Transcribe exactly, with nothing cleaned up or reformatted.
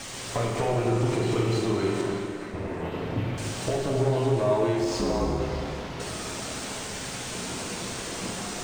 По поводу looking story. What I'm gonna do now is um,